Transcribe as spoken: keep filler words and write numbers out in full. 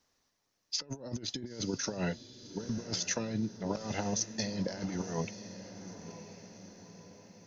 Several other studios were tried: Red Bus, Trident, The Roundhouse, and Abbey Road.